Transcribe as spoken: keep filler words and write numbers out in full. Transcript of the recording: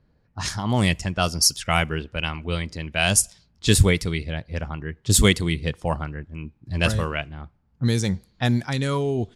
I'm only at ten thousand subscribers, but I'm willing to invest. Just wait till we hit hit one hundred. Just wait till we hit four hundred. And, and that's right. where we're at now. Amazing. And I know